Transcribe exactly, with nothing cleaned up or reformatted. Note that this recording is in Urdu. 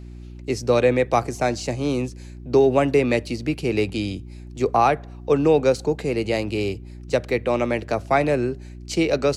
اس دورے میں پاکستان شاہینز دو ون ڈے میچز بھی کھیلے گی جو آٹھ اور نو اگست کو کھیلے جائیں گے، جبکہ ٹورنامنٹ کا فائنل چھ اگست